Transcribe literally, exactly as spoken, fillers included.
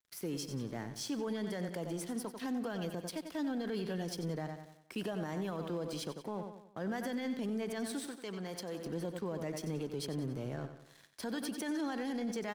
세이십니다. 십오 년 전까지 산속 탄광에서 채탄원으로 일을 하시느라 귀가 많이 어두워지셨고 얼마 전엔 백내장 수술 때문에 저희 집에서 두어 달 지내게 되셨는데요. 저도 직장 생활을 하는지라